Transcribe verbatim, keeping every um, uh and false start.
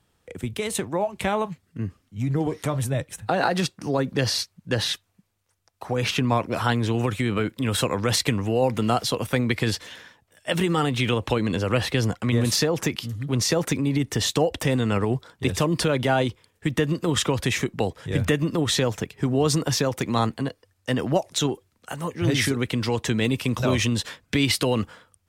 if he gets it wrong, Callum, mm. you know what comes next. I, I just like this this question mark that hangs over you about, you know, sort of risk and reward and that sort of thing, because every managerial appointment is a risk, isn't it? I mean, yes. when Celtic mm-hmm. when Celtic needed to stop ten in a row, they yes. turned to a guy who didn't know Scottish football, yeah. who didn't know Celtic, who wasn't a Celtic man, and it, and it worked. So I'm not really His, sure we can draw too many conclusions no. based on